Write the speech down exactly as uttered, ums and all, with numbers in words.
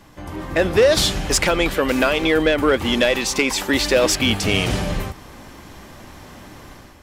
And this is coming from a nine-year member of the United States Freestyle Ski Team.